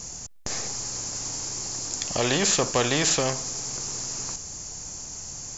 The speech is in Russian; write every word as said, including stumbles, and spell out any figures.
алиса полиса